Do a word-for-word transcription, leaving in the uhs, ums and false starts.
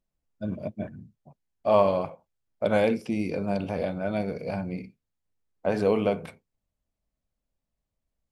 أنا أنا آه أنا عيلتي، أنا ال- يعني أنا يعني عايز أقول لك